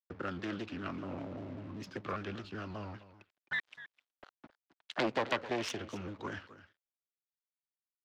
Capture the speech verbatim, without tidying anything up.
Brandelli mister Brandelli chiamava un papacosi comunque.